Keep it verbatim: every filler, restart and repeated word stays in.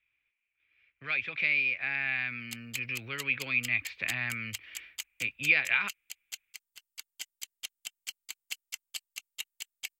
Right, okay, um, where are we going next? Um, yeah, ah.